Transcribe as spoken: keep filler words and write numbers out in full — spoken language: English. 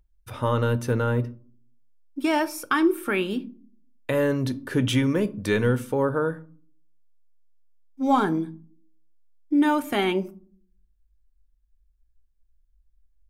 Hannah tonight? Yes, I'm free. And could you make dinner for her? One. No, thanks.